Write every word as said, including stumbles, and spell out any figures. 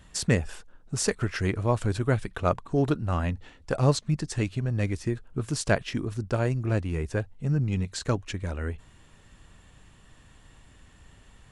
Smith, the secretary of our photographic club, called at nine to ask me to take him a negative of the statue of the dying gladiator in the Munich Sculpture Gallery.